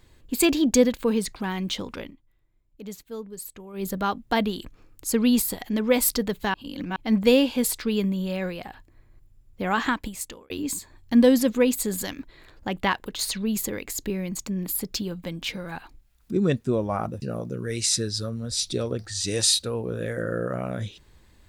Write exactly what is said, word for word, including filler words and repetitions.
He said he did it for his grandchildren. It is filled with stories about Buddy, Sarisa, and the rest of the family and their history in the area. There are happy stories, and those of racism, like that which Sarisa experienced in the city of Ventura. We went through a lot of, you know, the racism still exists over there. Uh,